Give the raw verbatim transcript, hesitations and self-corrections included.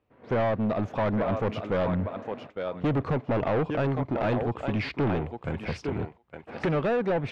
werden, alle Fragen beantwortet werden. Hier bekommt man auch einen guten Eindruck für die Stimmung beim Festival. Generell glaube ich,